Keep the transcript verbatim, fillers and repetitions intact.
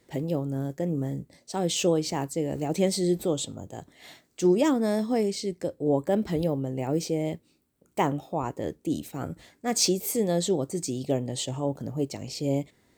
朋友呢，跟你们稍微说一下这个聊天室是做什么的。主要呢会是跟我跟朋友们聊一些干话的地方，那其次呢是我自己一个人的时候可能会讲一些